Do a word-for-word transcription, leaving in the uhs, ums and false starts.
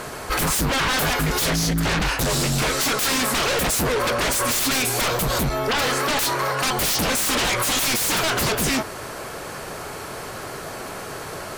Smile like a Jessica, don't be catch your fever. That's what the best is sleep. Why is that? I'm stressing like Lisa.